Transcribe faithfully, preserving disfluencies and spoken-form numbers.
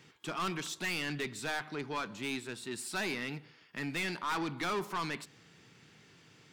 to understand exactly what Jesus is saying, and then I would go from